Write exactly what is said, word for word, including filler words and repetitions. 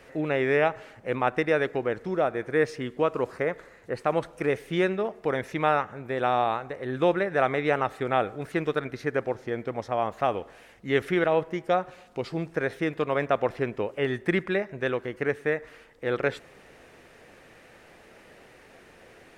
Una idea, en materia de cobertura de tres y cuatro G, estamos creciendo por encima del de doble de la media nacional, un ciento treinta y siete por ciento hemos avanzado. Y en fibra óptica, pues un trescientos noventa por ciento, el triple de lo que crece el resto.